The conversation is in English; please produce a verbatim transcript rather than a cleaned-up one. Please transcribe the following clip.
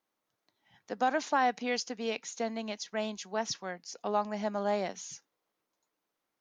The butterfly appears to be extending its range westwards along the Himalayas.